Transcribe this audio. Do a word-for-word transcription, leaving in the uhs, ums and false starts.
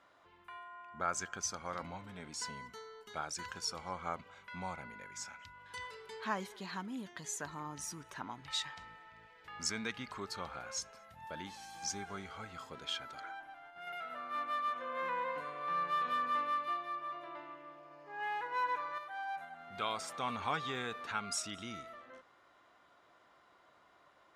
بعضی قصه ها را ما می نویسیم، بعضی قصه ها هم ما را می نویسن. حیف که همه قصه ها زود تمام میشن. زندگی کوتاه است ولی زیبایی های خودش داره. داستان های تمثیلی.